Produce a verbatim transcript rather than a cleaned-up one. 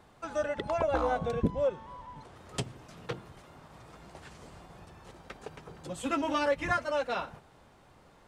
The Red Bull, the Red Bull. Masuda Mubarak Kira Tanaka.